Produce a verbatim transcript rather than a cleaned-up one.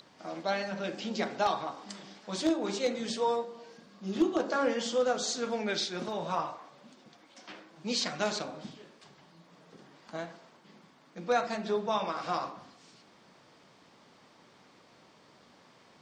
啊，我们当然会听讲道哈。我所以我现在就是说，你如果当人说到侍奉的时候哈，你想到什么？啊，你不要看周报嘛哈。